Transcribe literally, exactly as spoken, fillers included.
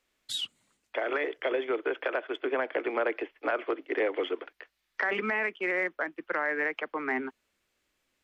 Καλέ, καλές γιορτές, καλά Χριστούγεννα, καλημέρα και στην Άλφα, την κυρία Βόζεμπεργκ. Καλημέρα κύριε Αντιπρόεδρε και από μένα.